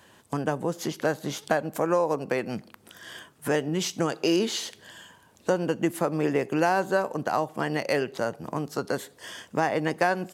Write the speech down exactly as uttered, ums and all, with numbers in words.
Und da wusste ich, dass ich dann verloren bin. Wenn nicht nur ich, sondern die Familie Glaser und auch meine Eltern. Und so, das war eine ganz